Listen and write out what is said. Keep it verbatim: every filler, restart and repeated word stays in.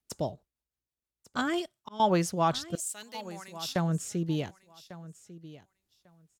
Bowl. I always watch the Sunday morning show on C B S. Show on C B S.